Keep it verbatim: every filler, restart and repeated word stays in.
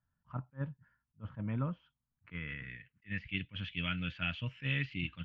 Harper, dos gemelos, que tienes que ir pues esquivando esas hoces y